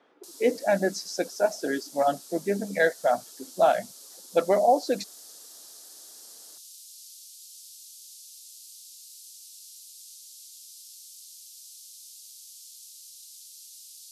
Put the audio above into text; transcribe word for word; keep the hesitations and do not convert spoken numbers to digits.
It and its successors were unforgiving aircraft to fly, but were also